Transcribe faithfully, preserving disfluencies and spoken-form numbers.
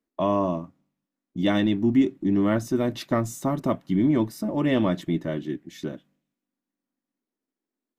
Aa, yani bu bir üniversiteden çıkan startup gibi mi yoksa oraya mı açmayı tercih etmişler?